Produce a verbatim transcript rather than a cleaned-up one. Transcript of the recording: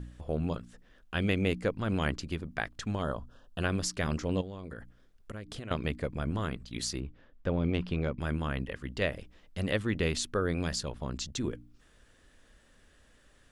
a whole month. I may make up my mind to give it back tomorrow, and I'm a scoundrel no longer. But I cannot make up my mind, you see, though I'm making up my mind every day, and every day spurring myself on to do it.